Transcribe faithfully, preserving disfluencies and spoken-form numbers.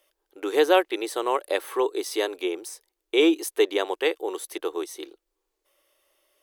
দুহেজাৰ তিনি চনৰ এফ্ৰো-এছিয়ান গেমছ এই ষ্টেডিয়ামতে অনুষ্ঠিত হৈছিল।